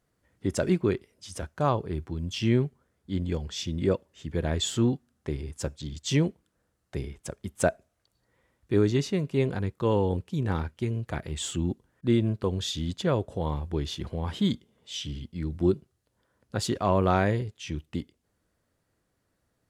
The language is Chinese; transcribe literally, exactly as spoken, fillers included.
是十一月二十九的文章，引用新约希伯来书第十二章第十一节。白话节圣经安尼讲：既若境界的事，恁当时照看袂是欢喜，是忧闷；若是后来就得。